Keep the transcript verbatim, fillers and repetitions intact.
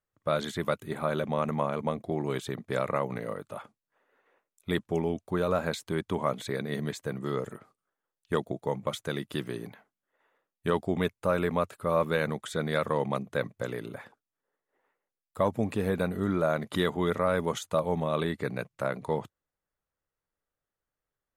pääsisivät ihailemaan maailman kuuluisimpia raunioita. Lippuluukkuja lähestyi tuhansien ihmisten vyöry. Joku kompasteli kiviin. Joku mittaili matkaa Venuksen ja Rooman temppelille. Kaupunki heidän yllään kiehui raivosta omaa liikennettään kohti.